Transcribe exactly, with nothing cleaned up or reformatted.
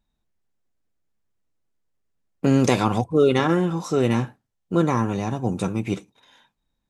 อืมแต่ก่อนเขาเคยนะเขาเคยนะเมื่อนานมาแล้วถ้าผมจำไม่ผิด